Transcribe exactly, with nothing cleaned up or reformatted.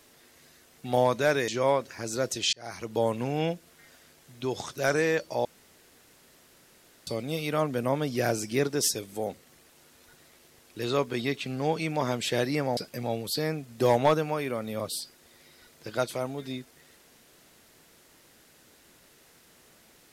مادر جاد حضرت شهربانو دختر آسانی ایران به نام یزدگرد سوم. لذا به یک نوعی ما همشهری امام حسین داماد ما ایرانی هاست. دقت فرمودید؟